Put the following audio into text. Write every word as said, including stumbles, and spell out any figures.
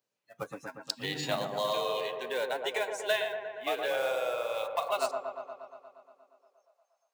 InsyaAllah. Itu dia. Nantikan slam. Ia ada empat belas